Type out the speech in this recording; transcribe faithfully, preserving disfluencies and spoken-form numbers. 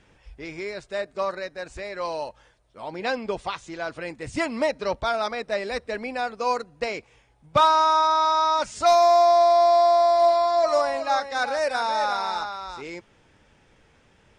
Y Giestedt corre tercero, dominando fácil al frente. cien metros para la meta y el terminador de va solo en la carrera. Sí.